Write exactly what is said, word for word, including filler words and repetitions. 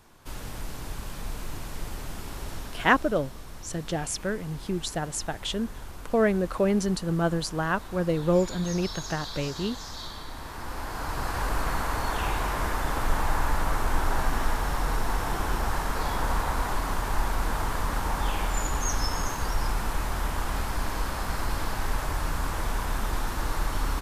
"Capital," said Jasper in huge satisfaction, pouring the coins into the mother's lap where they rolled underneath the fat baby.